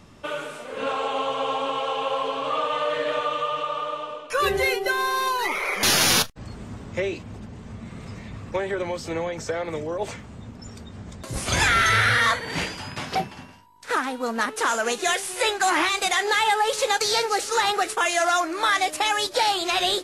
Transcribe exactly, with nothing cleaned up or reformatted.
Hey, want to hear the most annoying sound in the world? I will not tolerate your single-handed annihilation of the English language for your own monetary gain, Eddie!